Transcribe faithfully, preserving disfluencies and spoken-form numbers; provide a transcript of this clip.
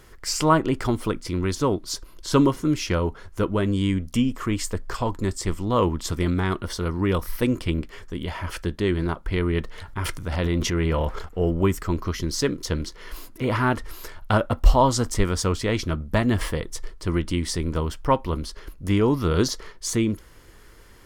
slightly conflicting results. Some of them show that when you decrease the cognitive load, so the amount of sort of real thinking that you have to do in that period after the head injury or, or with concussion symptoms, it had a, a positive association, a benefit to reducing those problems. The others seemed